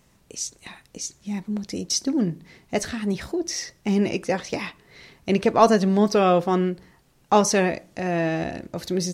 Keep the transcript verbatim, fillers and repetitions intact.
is, ja, is, ja, we moeten iets doen. Het gaat niet goed. En ik dacht, ja. En ik heb altijd een motto van, als er, uh, of tenminste